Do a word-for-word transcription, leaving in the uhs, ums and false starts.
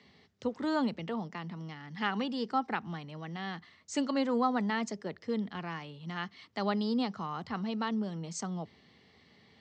ทุกเรื่องเนี่ยเป็นเรื่องของการทำงานหากไม่ดีก็ปรับใหม่ในวันหน้าซึ่งก็ไม่รู้ว่าวันหน้าจะเกิดขึ้นอะไรนะคะแต่วันนี้เนี่ยขอทำให้บ้านเมืองเนี่ยสงบ